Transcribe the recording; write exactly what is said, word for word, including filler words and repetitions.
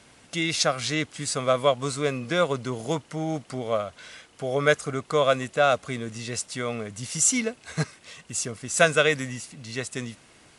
qui est chargé, plus on va avoir besoin d'heures de repos pour, pour remettre le corps en état après une digestion difficile. Et si on fait sans arrêt de digestion